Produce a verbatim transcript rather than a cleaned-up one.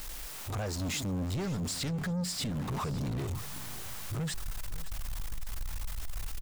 Праздничным делом стенка на стенку ходили.